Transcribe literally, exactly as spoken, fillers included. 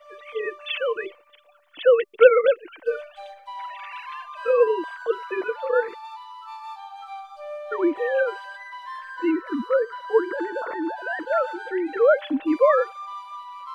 It's Shelly. Shelly's better at this. So, let's do this already. Here we have the Complex forty ninety-nine nine thousand three Direction T-Bar.